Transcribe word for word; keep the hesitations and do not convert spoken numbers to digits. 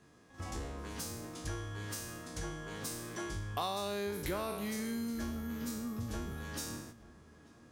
I've got you.